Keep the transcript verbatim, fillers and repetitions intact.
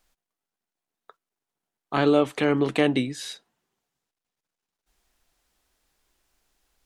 I love caramel candies.